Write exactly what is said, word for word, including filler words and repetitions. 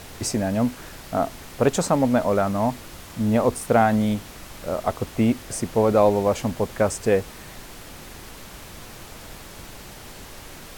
ty si na ňom. Prečo samotné Oľano neodstráni, ako ty si povedal vo vašom podcaste,